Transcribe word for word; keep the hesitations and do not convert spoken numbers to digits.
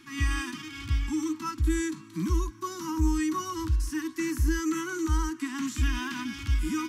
Nuk po ujmo se ti zemrën ma kem shem. Jo